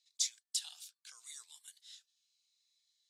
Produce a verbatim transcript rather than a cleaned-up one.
too tough, career woman.